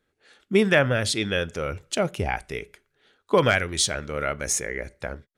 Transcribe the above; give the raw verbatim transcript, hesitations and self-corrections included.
Minden más innentől csak játék. Komáromi Sándorral beszélgettem.